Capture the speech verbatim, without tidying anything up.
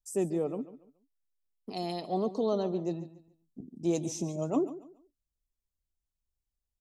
hissediyorum. Ee, onu kullanabilir diye düşünüyorum.